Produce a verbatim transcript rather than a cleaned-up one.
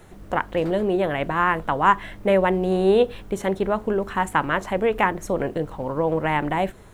ตระเตรียมเรื่องนี้อย่างไรบ้างแต่ว่าในวันนี้ดิฉันคิดว่าคุณลูกค้าสามารถใช้บริการส่วนอื่นๆของโรงแรมได้